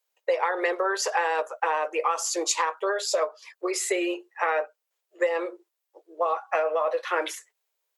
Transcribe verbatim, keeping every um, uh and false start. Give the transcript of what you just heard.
They are members of uh, the Austin chapter, so we see uh, them a lot of times